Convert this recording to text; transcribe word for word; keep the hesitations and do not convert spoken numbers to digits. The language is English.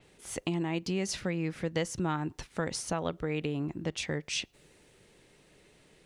and ideas for you for this month for celebrating the church.